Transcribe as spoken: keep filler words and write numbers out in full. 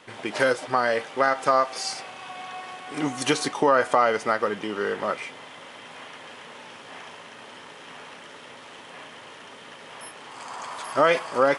because my laptops, just the Core i five is not going to do very much. Alright, we're